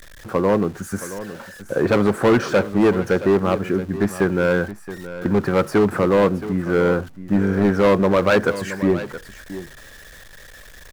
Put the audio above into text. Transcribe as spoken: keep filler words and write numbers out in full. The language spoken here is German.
verloren und das ist, äh, ich habe so voll stagniert und seitdem habe ich irgendwie ein bisschen äh, die Motivation verloren, diese, diese Saison nochmal weiter zu spielen.